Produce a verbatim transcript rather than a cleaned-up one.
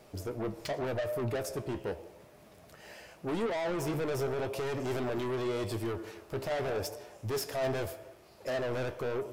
that whereby food gets to people. Were you always, even as a little kid, even when you were the age of your protagonist, this kind of analytical,